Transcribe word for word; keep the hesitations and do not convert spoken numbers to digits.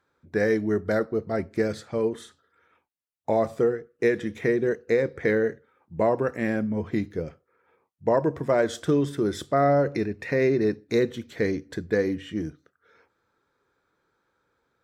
Today, we're back with my guest host, author, educator, and parent, Barbara Ann Mojica. Barbara provides tools to inspire, entertain, and educate today's youth.